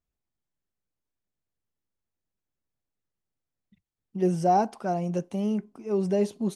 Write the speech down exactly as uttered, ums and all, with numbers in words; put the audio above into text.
Exato, cara. Ainda tem os dez por